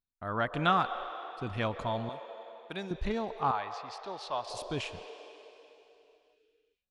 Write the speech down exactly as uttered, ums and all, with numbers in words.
"I reckon not," said Hale calmly, but in the pale eyes he still saw suspicion.